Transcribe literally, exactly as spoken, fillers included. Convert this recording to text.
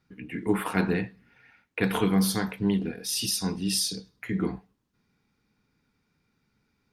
du Haut-Fradais, quatre-vingt-cinq mille six cent dix Cugand